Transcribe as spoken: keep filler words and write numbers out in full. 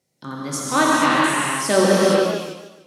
on this podcast. So